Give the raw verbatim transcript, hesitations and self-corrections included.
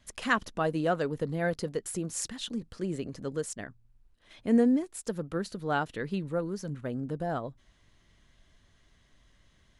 capped by the other with a narrative that seemed specially pleasing to the listener. In the midst of a burst of laughter, he rose and rang the bell.